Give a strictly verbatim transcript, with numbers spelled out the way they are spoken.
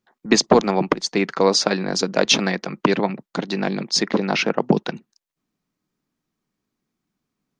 Бесспорно, вам предстоит колоссальная задача на этом первом кардинальном цикле нашей работы.